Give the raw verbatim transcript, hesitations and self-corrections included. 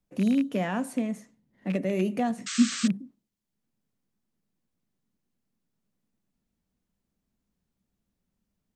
¿Y qué haces? ¿A qué te dedicas?